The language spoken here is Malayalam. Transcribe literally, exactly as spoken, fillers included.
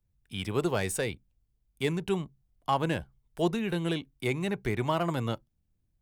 ഇരുപത് വയസ്സായി, എന്നിട്ടും അവന് പൊതുയിടങ്ങളിൽ എങ്ങനെ പെരുമാറണമെന്ന്